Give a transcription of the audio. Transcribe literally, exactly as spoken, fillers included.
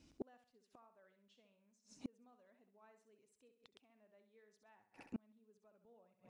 left his father in chains. His mother had wisely escaped to Canada years back when he was but a boy.